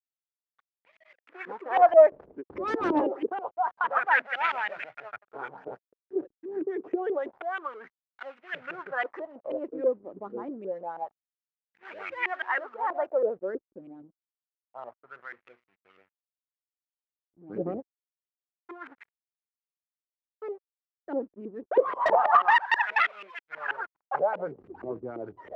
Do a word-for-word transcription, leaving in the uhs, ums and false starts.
Oh my god! You're killing my family! I was gonna move, but I couldn't see if you were behind me or not. I was gonna have like a reverse cam. Oh, so they're very distant to me. Mm-hmm. Oh, Jesus. What happened? Oh, God.